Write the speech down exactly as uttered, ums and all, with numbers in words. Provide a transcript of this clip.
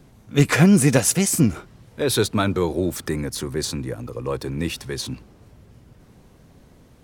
Wie können Sie das wissen? Es ist mein Beruf, Dinge zu wissen, die andere Leute nicht wissen.